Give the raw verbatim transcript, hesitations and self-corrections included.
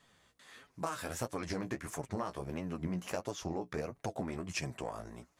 Bach era stato leggermente più fortunato, venendo dimenticato solo per poco meno di cento anni.